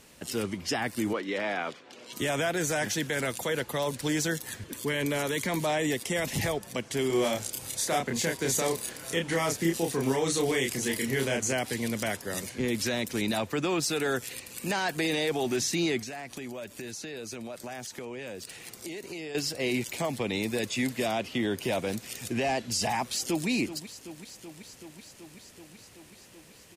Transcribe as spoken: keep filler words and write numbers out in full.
That's of exactly what you have. Yeah, that has actually been a, quite a crowd pleaser. When uh, they come by, you can't help but to uh, stop and check this out. It draws people from rows away because they can hear that zapping in the background. Exactly. Now, for those that are not being able to see exactly what this is and what Lasko is, it is a company that you've got here, Kevin, that zaps the weeds.